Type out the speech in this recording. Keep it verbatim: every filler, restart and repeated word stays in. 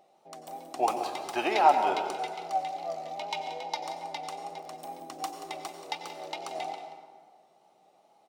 und Drehhandel.